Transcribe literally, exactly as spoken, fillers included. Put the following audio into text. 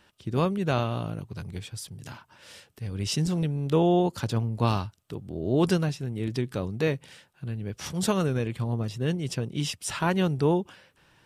기도합니다 라고 남겨주셨습니다. 네, 우리 신숙님도 가정과 또 모든 하시는 일들 가운데 하나님의 풍성한 은혜를 경험하시는 이천이십사 년도